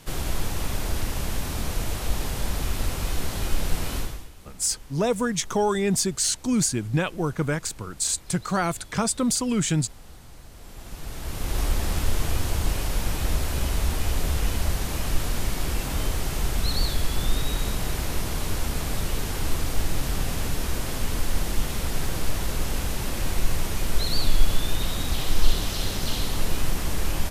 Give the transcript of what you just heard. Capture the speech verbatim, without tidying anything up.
Leverage Corient's exclusive network of experts to craft custom solutions